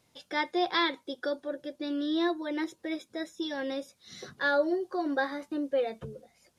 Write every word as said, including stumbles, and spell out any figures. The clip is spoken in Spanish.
Rescate ártico porque tenía buenas prestaciones aún con bajas temperaturas.